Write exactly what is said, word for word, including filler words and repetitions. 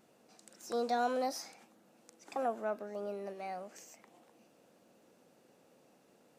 See, Indominus? It's kind of rubbery in the mouth.